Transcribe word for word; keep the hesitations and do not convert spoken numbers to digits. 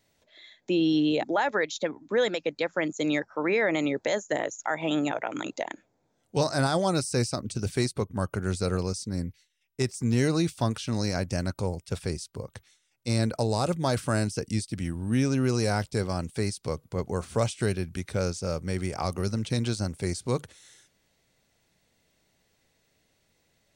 the leverage to really make a difference in your career and in your business are hanging out on LinkedIn. Well, and I want to say something to the Facebook marketers that are listening. It's nearly functionally identical to Facebook. And a lot of my friends that used to be really, really active on Facebook, but were frustrated because of maybe algorithm changes on Facebook,